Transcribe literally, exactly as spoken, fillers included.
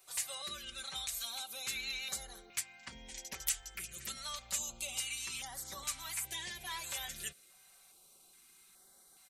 volvernos a ver. Pero cuando tú querías, yo no estaba y al revés.